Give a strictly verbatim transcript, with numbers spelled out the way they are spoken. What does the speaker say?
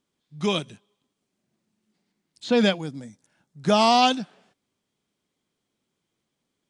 good. Say that with me. God